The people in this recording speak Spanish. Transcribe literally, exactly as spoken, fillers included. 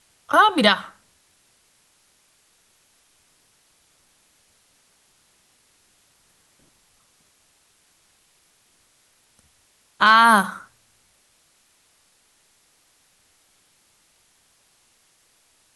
Ah, mira. Ah,